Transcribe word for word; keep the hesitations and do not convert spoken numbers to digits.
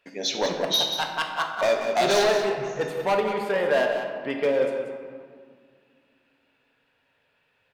Guess what? uh, you know what? It's funny you say that because